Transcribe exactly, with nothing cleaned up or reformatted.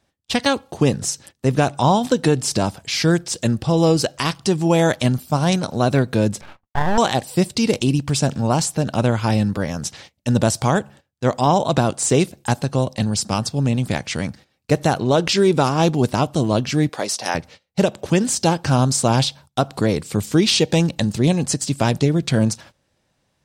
Check out Quince. They've got all the good stuff, shirts and polos, activewear, and fine leather goods, all at fifty to eighty percent less than other high-end brands. And the best part? They're all about safe, ethical, and responsible manufacturing. Get that luxury vibe without the luxury price tag. Hit up quince.com slash upgrade for free shipping and three sixty-five day returns.